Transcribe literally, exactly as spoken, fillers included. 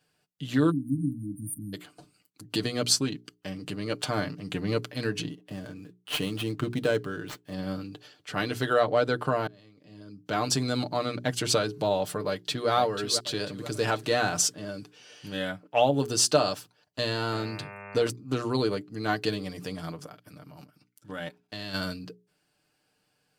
You're like giving up sleep and giving up time and giving up energy and changing poopy diapers and trying to figure out why they're crying and bouncing them on an exercise ball for like two hours to because they have gas and yeah, all of this stuff. And there's there's really like you're not getting anything out of that in that moment. Right. And